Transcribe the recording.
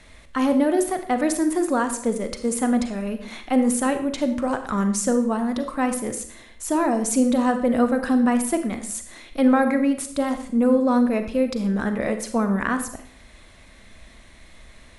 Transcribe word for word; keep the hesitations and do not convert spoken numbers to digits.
I had noticed that ever since his last visit to the cemetery and the site which had brought on so violent a crisis, sorrow seemed to have been overcome by sickness, and Marguerite's death no longer appeared to him under its former aspect.